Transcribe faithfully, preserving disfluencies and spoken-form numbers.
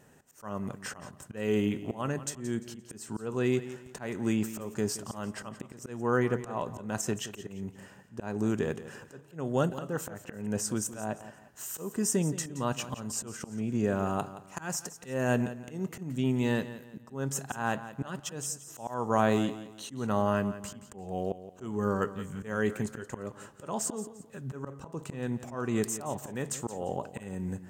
from Trump. They wanted to keep this really tightly focused on Trump because they worried about the message getting diluted. But, you know, one other factor in this was that focusing too much on social media cast an inconvenient glimpse at not just far-right QAnon people who were very conspiratorial, but also the Republican Party itself and its role in